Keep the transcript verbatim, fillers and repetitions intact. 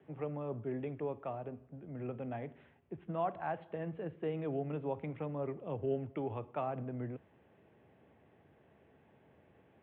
from a building to a car in the middle of the night, it's not as tense as saying a woman is walking from her a home to her car in the middle.